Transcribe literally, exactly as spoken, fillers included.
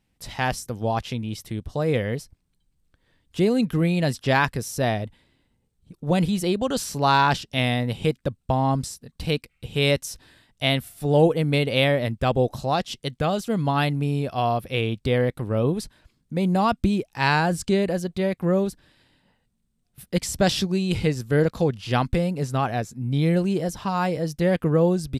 test of watching these two players. Jalen Green, as Jack has said, when he's able to slash and hit the bombs, take hits, and float in midair and double clutch, it does remind me of a Derrick Rose. May not be as good as a Derrick Rose, especially his vertical jumping is not as nearly as high as Derrick Rose